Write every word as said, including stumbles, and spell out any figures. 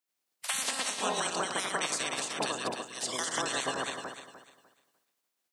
One rental property is